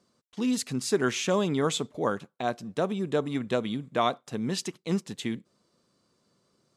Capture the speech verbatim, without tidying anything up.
Please consider showing your support at w w w dot thomistic institute dot com.